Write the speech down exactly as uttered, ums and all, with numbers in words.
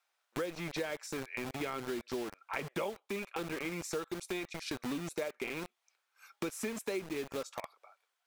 Reggie Jackson and DeAndre Jordan. I don't think under any circumstance you should lose that game. But since they did, let's talk about it.